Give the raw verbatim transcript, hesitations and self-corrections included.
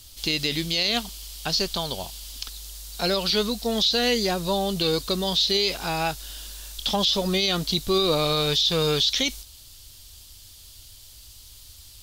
des lumières à cet endroit. Alors je vous conseille, avant de commencer à transformer un petit peu euh, ce script,